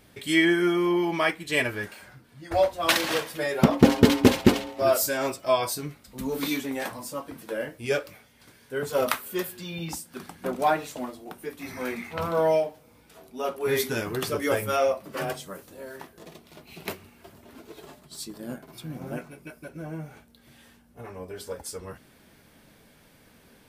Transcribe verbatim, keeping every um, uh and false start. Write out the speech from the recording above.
Thank you, Mikey Janovic. He won't tell me what it's made of. But that sounds awesome. We will be using it on something today. Yep. There's a fifties, the, the widest ones, fifties Marine Pearl, Ludwig, where's the, where's W F L. That's right there. See that? Is there any light? No, no, no, no. I don't know. There's light somewhere.